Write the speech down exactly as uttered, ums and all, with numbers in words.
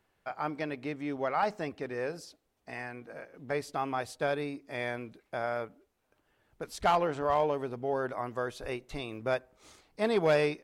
I'm going to give you what I think it is, and uh, based on my study, and uh, but scholars are all over the board on verse eighteen. But anyway,